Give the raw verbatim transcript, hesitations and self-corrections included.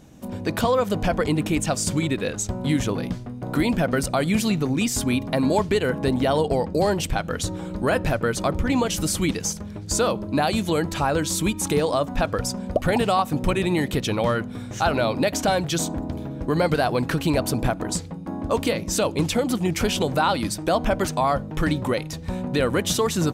The color of the pepper indicates how sweet it is, usually. Green peppers are usually the least sweet and more bitter than yellow or orange peppers. Red peppers are pretty much the sweetest. So, now you've learned Tyler's sweet scale of peppers. Print it off and put it in your kitchen, or, I don't know, next time just remember that when cooking up some peppers. Okay, so in terms of nutritional values, bell peppers are pretty great. They're rich sources of